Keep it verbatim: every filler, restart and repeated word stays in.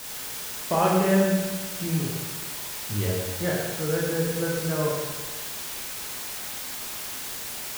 Fog dams, genie. Yeah. Yeah, so let, let, let's know.